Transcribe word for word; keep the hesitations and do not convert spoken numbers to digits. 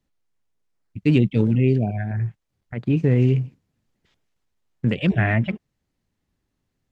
Thì cứ dự trù đi là hai chiếc đi, rẻ mà chắc.